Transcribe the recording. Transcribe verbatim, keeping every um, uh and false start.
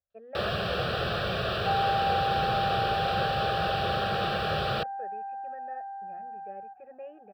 എല്ലാ പ്രതീക്ഷിക്കുമെന്ന് ഞാൻ വിചാരിച്ചിരുന്നേയില്ല.